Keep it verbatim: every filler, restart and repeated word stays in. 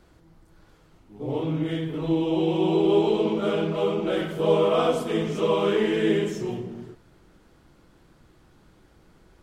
Τον μητρούμενον εκθοράς την ζωή σου,